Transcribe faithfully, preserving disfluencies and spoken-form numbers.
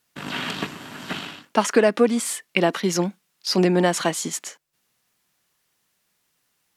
Parce que la police et la prison sont des menaces racistes.